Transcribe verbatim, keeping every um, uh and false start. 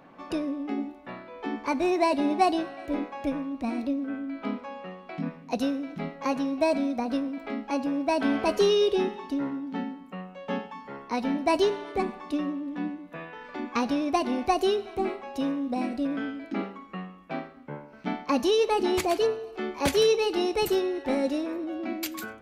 ドゥアブバルバルブブバルアドゥアドゥバルバルアドゥバルバドゥルドゥアドゥバルバドゥアドゥバルバドゥバドゥバルアドゥバルバルアドゥバルバドゥバル